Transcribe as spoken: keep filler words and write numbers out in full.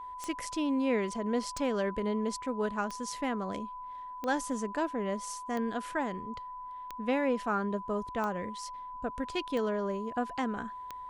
Sixteen years had Miss Taylor been in Mister Woodhouse's family, less as a governess than a friend, very fond of both daughters, but particularly of Emma.